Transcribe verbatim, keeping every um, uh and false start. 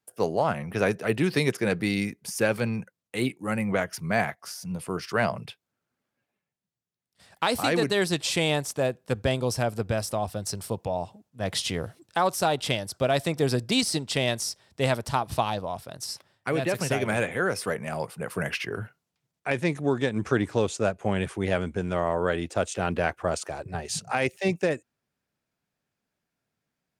the line because I I do think it's gonna be seven, eight running backs max in the first round. I think I that would, there's a chance that the Bengals have the best offense in football next year. Outside chance, but I think there's a decent chance they have a top five offense. I would That's definitely exciting. take them ahead of Harris right now for next year. I think we're getting pretty close to that point if we haven't been there already. Touchdown, Dak Prescott. Nice. I think that